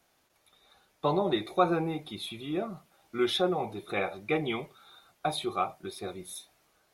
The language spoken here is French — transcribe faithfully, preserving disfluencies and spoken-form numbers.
Pendant les trois années qui suivirent, le chaland des frères Gagnon assura le service.